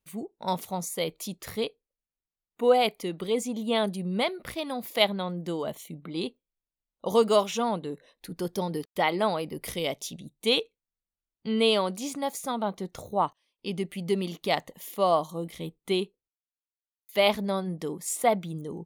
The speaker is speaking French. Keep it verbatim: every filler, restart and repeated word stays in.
vous, en français titré « Poète brésilien du même prénom Fernando affublé, regorgeant de tout autant de talent et de créativité, né en dix-neuf cent vingt-trois et depuis deux mille quatre fort regretté, Fernando Sabino